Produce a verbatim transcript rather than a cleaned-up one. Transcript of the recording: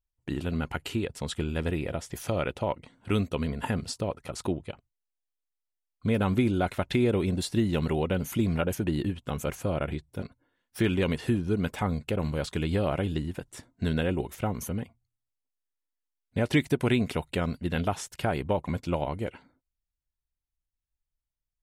Bilen med paket som skulle levereras till företag runt om i min hemstad Karlskoga. Medan villakvarter och industriområden flimrade förbi utanför förarhytten fyllde jag mitt huvud med tankar om vad jag skulle göra i livet nu när det låg framför mig. När jag tryckte på ringklockan vid en lastkaj bakom ett lager